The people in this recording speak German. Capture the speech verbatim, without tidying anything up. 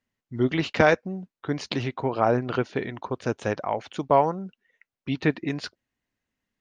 Möglichkeiten, künstliche Korallenriffe in kurzer Zeit aufzubauen, bietet ins